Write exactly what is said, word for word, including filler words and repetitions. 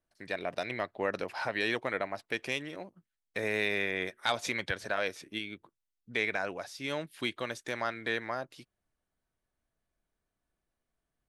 Ya la verdad ni me acuerdo. Había ido cuando era más pequeño. Eh, ah, sí, mi tercera vez. Y de graduación fui con este man de Mati.